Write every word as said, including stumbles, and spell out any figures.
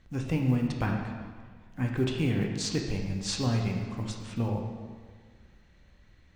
The thing went back. I could hear it slipping and sliding across the floor.